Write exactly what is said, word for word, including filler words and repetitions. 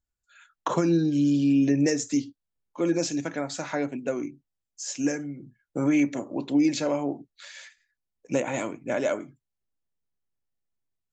كل الناس دي، كل الناس اللي فاكره نفسها حاجه في الدوري، سليم ريبر وطويل شبهه، لا عليه قوي، لا عليه قوي.